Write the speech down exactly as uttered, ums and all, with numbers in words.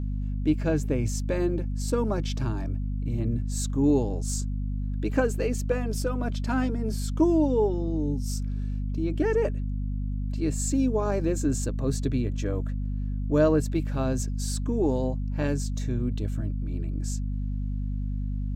Because they spend so much time in schools. Because they spend so much time in schools. Do you get it? Do you see why this is supposed to be a joke? Well, it's because school has two different meanings.